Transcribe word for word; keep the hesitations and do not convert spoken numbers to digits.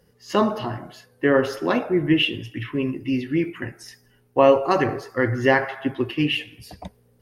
Sometimes there are slight revisions between these reprints, while others are exact duplications.